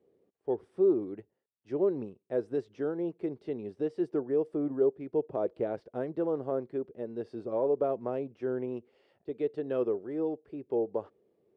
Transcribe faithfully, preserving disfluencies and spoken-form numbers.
for food, join me as this journey continues. This is the Real Food, Real People podcast. I'm Dylan Honcoop, and this is all about my journey to get to know the real people behind